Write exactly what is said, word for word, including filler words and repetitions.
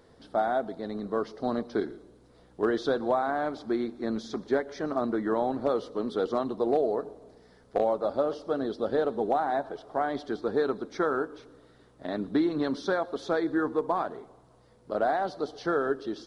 five, beginning in verse twenty-two, where he said, "Wives, be in subjection unto your own husbands as unto the Lord. For the husband is the head of the wife, as Christ is the head of the church, and being himself the Savior of the body. But as the church is